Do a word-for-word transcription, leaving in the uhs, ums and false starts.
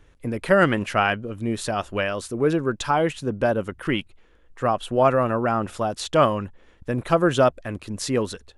In the Currumin tribe of New South Wales, the wizard retires to the bed of a creek, drops water on a round flat stone, then covers up and conceals it.